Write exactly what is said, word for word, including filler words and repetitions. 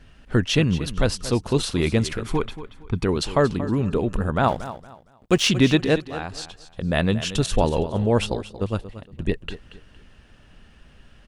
Her chin was pressed so closely against her foot that there was hardly room to open her mouth, but she did it at last, and managed to swallow a morsel the left-hand bit.